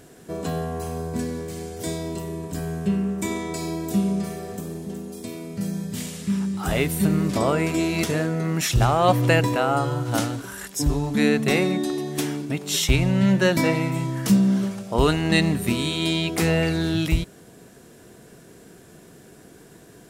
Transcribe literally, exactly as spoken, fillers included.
Eifenbeudem Schlaf der Dach, zugedeckt mit Schindelech und in Wiegel